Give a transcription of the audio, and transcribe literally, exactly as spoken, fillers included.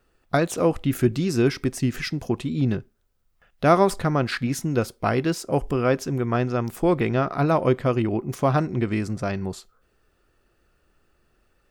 als auch die für diese spezifischen Proteine. Daraus kann man schließen, dass beides auch bereits im gemeinsamen Vorgänger aller Eukaryoten vorhanden gewesen sein muss.